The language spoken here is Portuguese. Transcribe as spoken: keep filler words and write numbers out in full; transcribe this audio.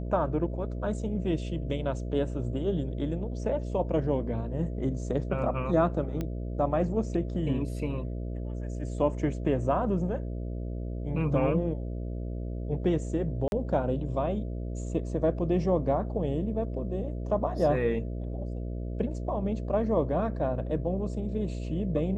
computador, quanto mais você investir bem nas peças dele, ele não serve só para jogar, né? Ele serve para uhum. trabalhar também. Ainda mais você que sim, sim. usa esses softwares pesados, né? Então, uhum. um P C bom, cara, ele vai... Você vai poder jogar com ele e vai poder trabalhar. Sei. Principalmente para jogar, cara, é bom você investir bem